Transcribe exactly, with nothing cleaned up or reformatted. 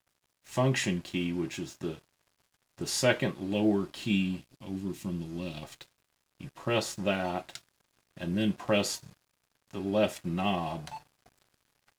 function key, which is the, the second lower key over from the left. You press that, and then press the left knob,